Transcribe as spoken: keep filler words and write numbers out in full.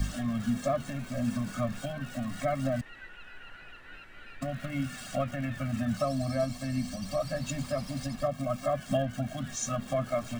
velocitate, pentru că porcul, carnea proprii poate reprezenta un real pericol. Toate acestea puse cap la cap m-au făcut să fac astfel